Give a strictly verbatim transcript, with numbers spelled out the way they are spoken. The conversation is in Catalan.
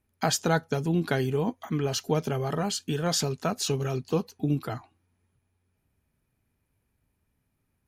Es tracta d'un cairó amb les quatre barres i ressaltat sobre el tot un ca.